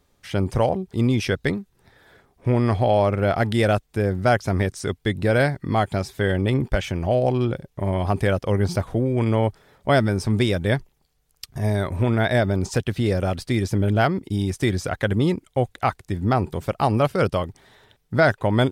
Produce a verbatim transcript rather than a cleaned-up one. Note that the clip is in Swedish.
central i Nyköping. Hon har agerat verksamhetsuppbyggare, marknadsföring, personal och hanterat organisation och, och även som vd. Hon är även certifierad styrelsemedlem i Styrelseakademin och aktiv mentor för andra företag. Välkommen